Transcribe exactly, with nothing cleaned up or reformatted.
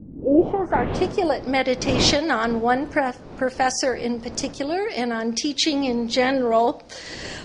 Aisha's articulate meditation on one prof- professor in particular and on teaching in general